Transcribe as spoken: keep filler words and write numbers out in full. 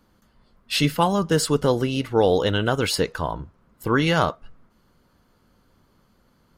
She followed this with a lead role in another sitcom, Three Up!